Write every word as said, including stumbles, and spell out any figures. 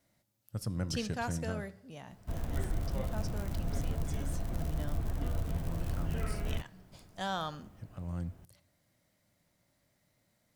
That's a membership Team Costco thing, huh? or yeah, Team Costco or Team C N Cs. Let me know. Yeah. Um. Hit my line.